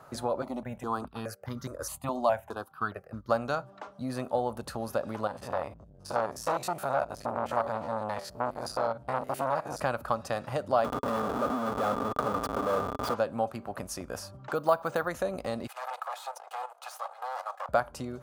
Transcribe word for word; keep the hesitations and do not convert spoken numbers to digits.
is what we're going to be doing is painting a still life that I've created in Blender using all of the tools that we learned today. So stay tuned for that, that's going to be dropping in the next week or so. And if you like this kind of content, hit like and let me know down in the comments below so that more people can see this. Good luck with everything, and if you have any questions, again, just let me know and I'll get back to you.